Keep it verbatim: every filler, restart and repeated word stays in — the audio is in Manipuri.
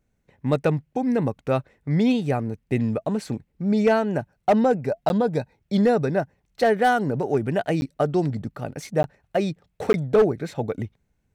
ꯃꯇꯝ ꯄꯨꯝꯅꯃꯛꯇ ꯃꯤ ꯌꯥꯝꯅ ꯇꯤꯟꯕ ꯑꯃꯁꯨꯡ ꯃꯤꯌꯥꯝꯅ ꯑꯃꯒ ꯑꯃꯒ ꯏꯟꯅꯕꯅ ꯆꯔꯥꯡꯅꯕ ꯑꯣꯏꯕꯅ ꯑꯩ ꯑꯗꯣꯝꯒꯤ ꯗꯨꯀꯥꯟ ꯑꯁꯤꯗ ꯑꯩ ꯈꯣꯏꯗꯧ ꯍꯦꯛꯇ ꯁꯥꯎꯒꯠꯂꯤ꯫